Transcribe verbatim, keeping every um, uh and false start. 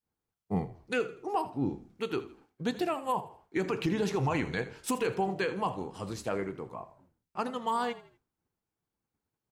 うん。で、うまく、だって、ベテランが、やっぱり切り出しがうまいよね。外へポンってうまく外してあげるとか。あれの間合い